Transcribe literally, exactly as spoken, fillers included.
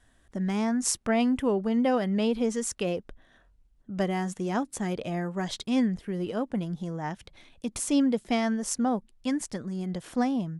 The man sprang to a window and made his escape, but as the outside air rushed in through the opening he left, it seemed to fan the smoke instantly into flame,